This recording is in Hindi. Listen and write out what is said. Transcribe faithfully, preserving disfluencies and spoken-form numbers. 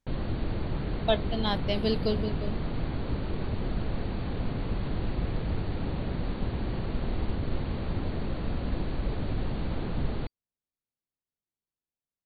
बर्तन आते हैं, बिल्कुल बिल्कुल।